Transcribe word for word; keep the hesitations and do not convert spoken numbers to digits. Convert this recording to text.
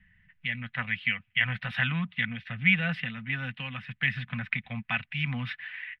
y a nuestra región, y a nuestra salud, y a nuestras vidas, y a las vidas de todas las especies con las que compartimos